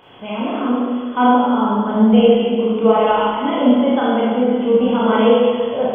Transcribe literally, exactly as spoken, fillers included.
हैं ना। हम हम मंदिर, गुरुद्वारा है ना, इनसे संबंधित जो भी हमारे